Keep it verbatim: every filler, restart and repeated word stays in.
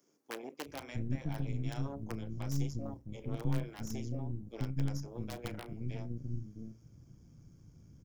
políticamente alineado con el fascismo y luego el nazismo durante la Segunda Guerra Mundial.